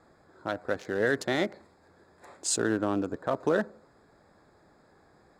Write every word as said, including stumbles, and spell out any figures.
high pressure air tank inserted onto the coupler.